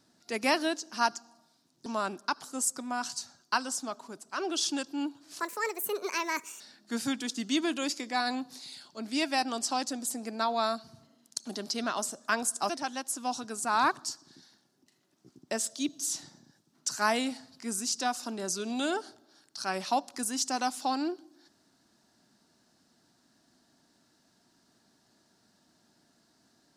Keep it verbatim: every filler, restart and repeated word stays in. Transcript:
Der Gerrit hat mal einen Abriss gemacht, alles mal kurz angeschnitten. Von vorne bis hinten einmal. Gefühlt durch die Bibel durchgegangen. Und wir werden uns heute ein bisschen genauer mit dem Thema aus Angst aus. Gerrit hat letzte Woche gesagt, es gibt drei Gesichter von der Sünde, drei Hauptgesichter davon.